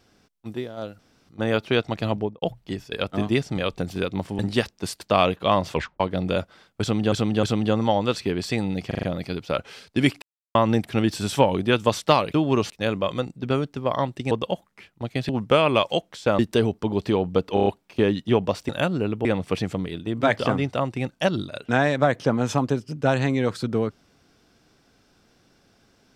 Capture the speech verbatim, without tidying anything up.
Det är... Men jag tror att man kan ha både och i sig. Att det ja. är det som är autentiskt. Att man får en jättestark och ansvarstagande. Som, som, som Jan Emanuel skrev i sin krönika. Typ så här. Det är viktigt att man inte kunna visa sig svag. Det är att vara stark, stor och snäll. Men det behöver inte vara antingen både och. Man kan ju storböla och sen bita ihop och gå till jobbet och jobba sten eller. Eller genomföra sin familj. Det är, inte, det är inte antingen eller. Nej, verkligen. Men samtidigt, där hänger det också då...